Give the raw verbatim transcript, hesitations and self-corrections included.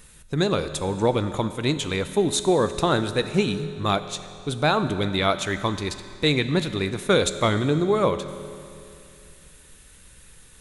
The miller told Robin confidentially a full score of times that he, Much, was bound to win the archery contest, being admittedly the first bowman in the world.